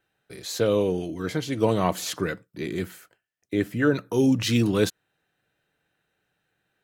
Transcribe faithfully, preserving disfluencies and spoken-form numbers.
So we're essentially going off script. If if you're an O G listener,